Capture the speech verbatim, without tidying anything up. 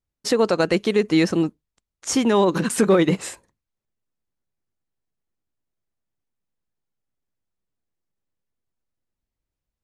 仕事ができるっていうその知能がすごいです。